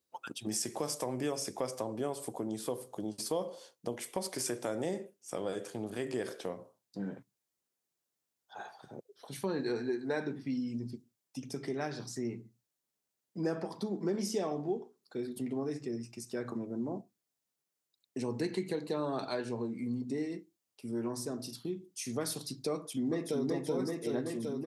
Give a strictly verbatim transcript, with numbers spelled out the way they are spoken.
Tu dis, mais c'est quoi cette ambiance? C'est quoi cette ambiance? Faut qu'on y soit, faut qu'on y soit. Donc, je pense que cette année, ça va être une vraie guerre, tu vois. Ouais. Franchement, là, depuis, depuis TikTok est là, genre, c'est n'importe où, même ici à Hambourg, que tu me demandais qu'est-ce qu'il y a comme événement. Genre, dès que quelqu'un a genre une idée, qui veut lancer un petit truc, tu vas sur TikTok, tu mets ton post et là, tu